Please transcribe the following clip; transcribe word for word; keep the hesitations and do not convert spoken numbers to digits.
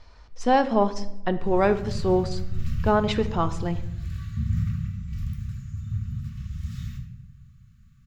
Serve hot and pour over the sauce. Garnish with parsley.